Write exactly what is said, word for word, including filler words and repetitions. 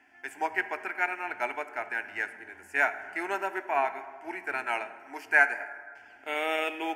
इस मौके पत्रकारों नाल गलबात करदे डी एस पी ने दस्सिया कि उन्हां दा विभाग पूरी तरह नाल मुस्तैद है। लोग